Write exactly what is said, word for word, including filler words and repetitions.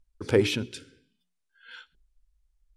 You're patient.